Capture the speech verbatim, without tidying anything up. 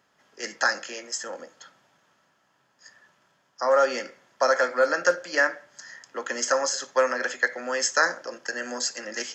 el tanque en este momento. Ahora bien, para calcular la entalpía, lo que necesitamos es ocupar una gráfica como esta, donde tenemos en el eje